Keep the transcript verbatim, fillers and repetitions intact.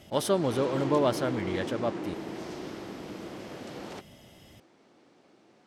असो म्हजो अणभव आसा मिडियाच्या बाबतींत.